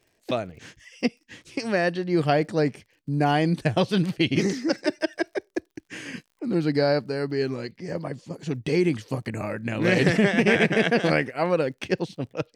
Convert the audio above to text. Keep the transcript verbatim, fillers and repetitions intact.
funny. Can you imagine you hike like nine thousand feet and there's a guy up there being like, yeah, my fuck, so dating's fucking hard now, right? Like, I'm gonna kill somebody.